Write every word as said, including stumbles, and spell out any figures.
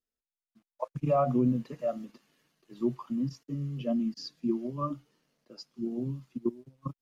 Im Folgejahr gründete er mit der Sopranistin Janice Fiore das Duo Fiore